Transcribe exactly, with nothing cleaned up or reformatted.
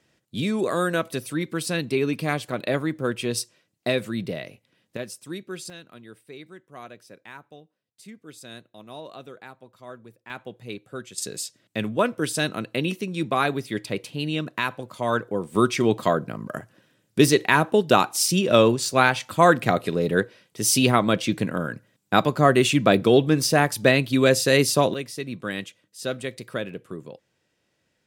You earn up to three percent daily cash on every purchase every day. That's three percent on your favorite products at Apple, two percent on all other Apple Card with Apple Pay purchases, and one percent on anything you buy with your titanium Apple Card or virtual card number. Visit apple.co slash card calculator to see how much you can earn. Apple Card issued by Goldman Sachs Bank U S A, Salt Lake City branch, subject to credit approval.